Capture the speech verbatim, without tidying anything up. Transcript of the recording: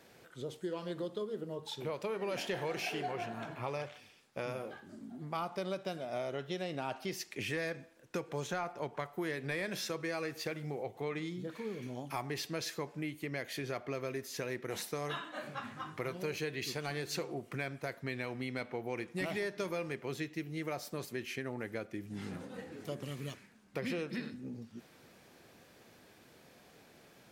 Zaspívám je Gotovi v noci. No, to by bylo ještě horší možná, ale uh, má tenhle ten uh, rodinný nátisk, že to pořád opakuje nejen sobě, ale i celému okolí. Děkuju, no. A my jsme schopní tím, jak si zaplevelit celý prostor, protože když se na něco upnem, tak my neumíme povolit. Někdy je to velmi pozitivní vlastnost, většinou negativní. No. To je pravda. Takže